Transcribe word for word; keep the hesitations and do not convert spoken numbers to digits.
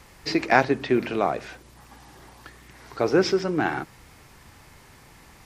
basic attitude to life. Because this is a man